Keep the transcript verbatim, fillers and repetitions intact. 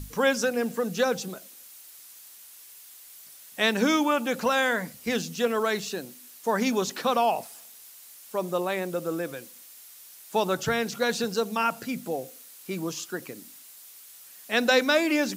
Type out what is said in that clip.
prison and from judgment. And who will declare his generation? For he was cut off from the land of the living. For the transgressions of my people he was stricken. And they made his